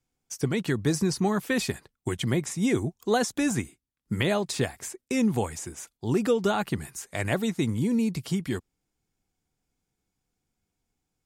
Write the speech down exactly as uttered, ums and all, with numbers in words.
to make your business more efficient, which makes you less busy. Mail checks, invoices, legal documents, and everything you need to keep your